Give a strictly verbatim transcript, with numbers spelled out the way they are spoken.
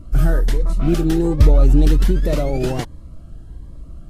Hurt, bitch. We the new boys, nigga. Keep that old one.